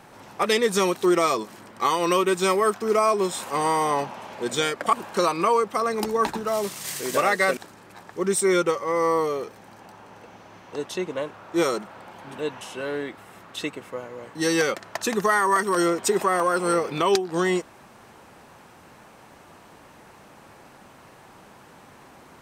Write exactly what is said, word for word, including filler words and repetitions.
I think that junk was three dollars. I don't know if that junk worth three dollars. Um, the junk, cause I know it probably ain't gonna be worth three dollars. But I got, what they said, the uh, the chicken, ain't it? Yeah. That jerk chicken fried rice. Yeah, yeah. Chicken fried rice right here. Chicken fried rice right here. No green.